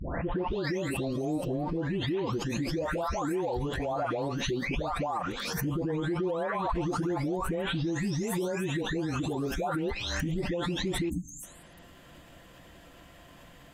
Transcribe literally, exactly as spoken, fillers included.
Você pretende entender contra de vez, porque se atrapalhou ao recuar a bola do peito para quadra. No decorrer do hora, depois você levou testes exigidos grandes defesas de comerciador e de testes que